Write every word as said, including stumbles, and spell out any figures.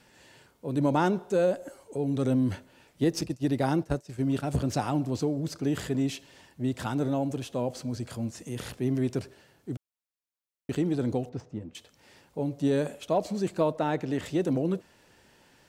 Und im Moment, äh, unter dem jetzigen Dirigent, hat sie für mich einfach einen Sound, der so ausgeglichen ist wie keiner anderen Stabsmusik. Und ich bin immer wieder, ich immer wieder ein Gottesdienst. Und die Stabsmusik geht eigentlich jeden Monat.